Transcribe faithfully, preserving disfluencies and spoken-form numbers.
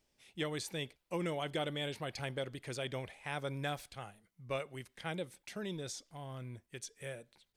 You always think, oh no, I've got to manage my time better because I don't have enough time. But we've kind of turning this on its head.